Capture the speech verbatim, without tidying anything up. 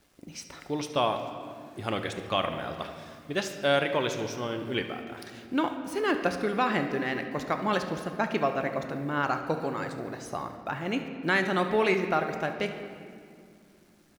niistä. Kuulostaa ihan oikeasti karmealta. Mites äh, rikollisuus noin ylipäätään? No se näyttäisi kyllä vähentyneen, koska maaliskuussa väkivaltarikosten määrä kokonaisuudessaan väheni. Näin sanoo poliisitarkastaja Pekka